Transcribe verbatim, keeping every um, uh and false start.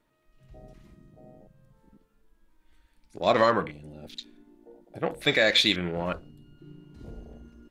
A lot of armor gain left. I don't think I actually even want